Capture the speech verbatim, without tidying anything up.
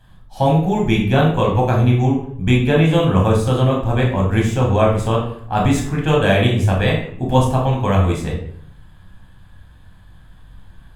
শংকুৰ বিজ্ঞান কল্পকাহিনীবোৰ বিজ্ঞানীজন ৰহস্যজনকভাৱে অদৃশ্য হোৱাৰ পিছত আৱিষ্কৃত ডায়েৰী হিচাপে উপস্থাপন কৰা হৈছে।